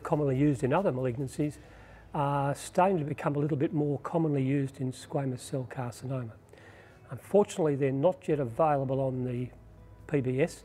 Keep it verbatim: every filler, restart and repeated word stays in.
commonly used in other malignancies, are starting to become a little bit more commonly used in squamous cell carcinoma. Unfortunately, they're not yet available on the P B S